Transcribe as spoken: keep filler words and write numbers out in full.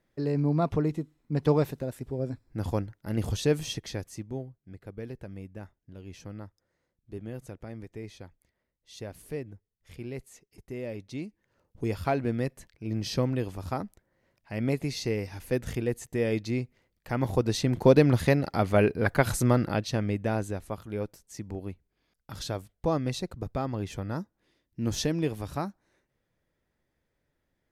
למהומה פוליטית מטורפת על הסיפור הזה. נכון. אני חושב שכשהציבור מקבל את המידע לראשונה במרץ אלפיים ותשע, שהפד חילץ את איי איי ג'י, הוא יכל באמת לנשום לרווחה. האמת היא שהפד חילץ את איי איי ג'י כמה חודשים קודם לכן, אבל לקח זמן עד שהמידע הזה הפך להיות ציבורי. עכשיו, פה המשק בפעם הראשונה נושם לרווחה,